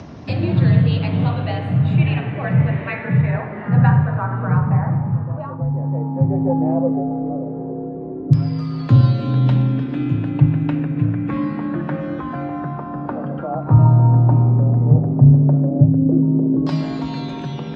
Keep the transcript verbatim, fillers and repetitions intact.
in New Jersey at Club Abyss, shooting, of course, with Hyper Shoe, the best photographer out there.